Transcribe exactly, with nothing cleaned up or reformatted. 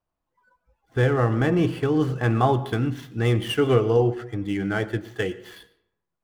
There are many hills and mountains named Sugarloaf in the United States.